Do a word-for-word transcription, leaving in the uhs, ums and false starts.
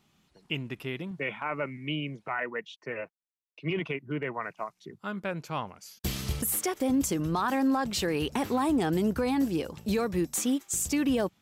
Indicating? They have a means by which to communicate who they want to talk to. I'm Ben Thomas. Step into modern luxury at Langham in Grandview. Your boutique studio